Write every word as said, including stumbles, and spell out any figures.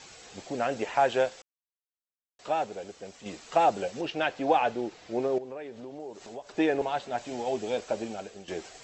بكون عندي حاجه قادره للتنفيذ، قابله، مش نعطي وعد ونريض الامور وقتيا وما عادش نعطي وعود غير قادرين على انجازها.